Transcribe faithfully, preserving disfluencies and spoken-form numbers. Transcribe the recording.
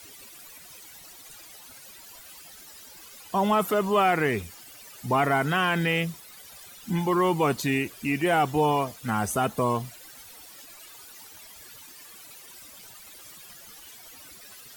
Ọnwa Febụwarị gbara naanị mkpụrụ ụbọchị iri abụọ na asatọ.